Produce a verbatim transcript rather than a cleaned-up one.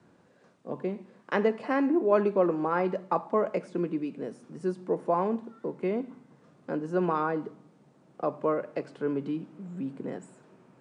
Okay, and there can be what we call a mild upper extremity weakness. This is profound, okay, and this is a mild upper extremity weakness.